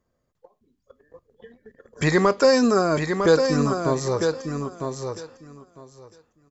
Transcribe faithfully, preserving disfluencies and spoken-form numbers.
перемотай на пять минут назад